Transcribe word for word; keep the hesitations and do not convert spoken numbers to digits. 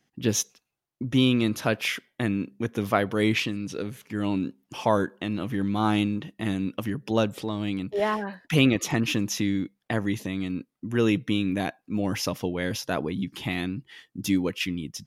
just being in touch and with the vibrations of your own heart and of your mind and of your blood flowing, and yeah. paying attention to everything and really being that more self-aware, so that way you can do what you need to